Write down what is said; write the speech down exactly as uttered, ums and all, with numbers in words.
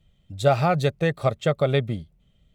ଯାହା ଯେତେ ଖର୍ଚ୍ଚ କଲେ ବି,